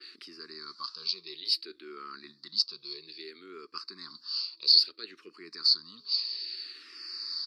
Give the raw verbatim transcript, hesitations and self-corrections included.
qu'ils allaient partager des listes de, des listes de N V M E partenaires. Ce ne sera pas du propriétaire Sony.